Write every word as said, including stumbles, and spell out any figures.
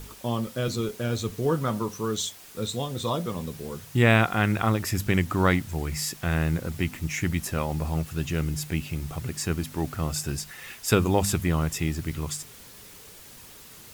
on as a as a board member for as as long as I've been on the board. Yeah, and Alex has been a great voice and a big contributor on behalf of the German-speaking public service broadcasters. So the loss of the I R T is a big loss